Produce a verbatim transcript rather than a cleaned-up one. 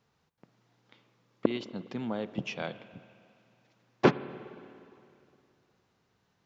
песня ты моя печаль